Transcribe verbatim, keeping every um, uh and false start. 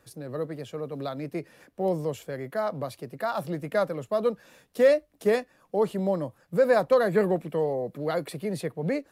στην Ευρώπη και σε όλο τον πλανήτη, ποδοσφαιρικά, μπασκετικά, αθλητικά τέλος πάντων και, και όχι μόνο. Βέβαια τώρα Γιώργο που, το, που ξεκίνησε η εκπομπή,